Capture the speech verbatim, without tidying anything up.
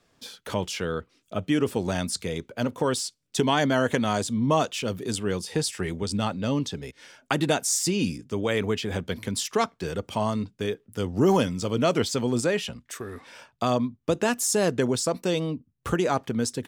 culture, a beautiful landscape. And of course, to my American eyes, much of Israel's history was not known to me. I did not see the way in which it had been constructed upon the, the ruins of another civilization. True. Um, but that said, there was something pretty optimistic